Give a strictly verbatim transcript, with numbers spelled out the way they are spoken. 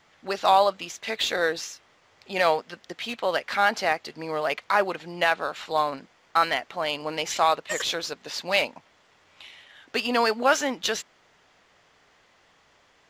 with all of these pictures, you know, the, the people that contacted me were like, I would have never flown on that plane when they saw the pictures of this wing. But, you know, it wasn't just